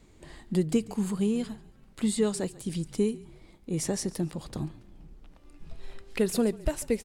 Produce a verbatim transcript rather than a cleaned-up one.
de découvrir plusieurs activités, et ça c'est important. Quelles sont les perspectives